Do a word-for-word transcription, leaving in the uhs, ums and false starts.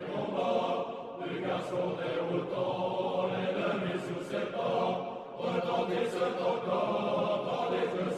Le garçon déroutant, l'ennemi sous ses pas, retentissent encore dans les yeux